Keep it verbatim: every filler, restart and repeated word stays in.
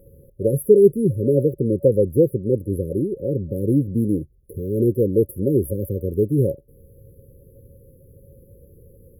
Restaurant کی ہمہ وقت متوجہ خدمت گزاری اور باریک بینی کھانے کے لطف میں اضافہ کر دیتی ہے۔